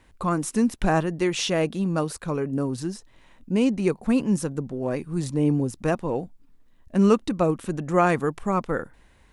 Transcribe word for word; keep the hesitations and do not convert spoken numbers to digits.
Constance patted their shaggy, mouse-colored noses, made the acquaintance of the boy, whose name was Beppo, and looked about for the driver proper.